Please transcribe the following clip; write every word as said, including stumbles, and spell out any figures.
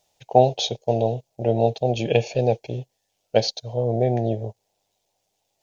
Il compte cependant, le montant du F N A P restera au même niveau.